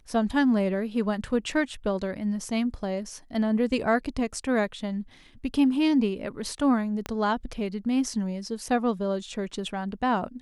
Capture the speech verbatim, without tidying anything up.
Sometime later, he went to a church builder in the same place, and under the architect's direction, became handy at restoring the dilapidated masonries of several village churches round about.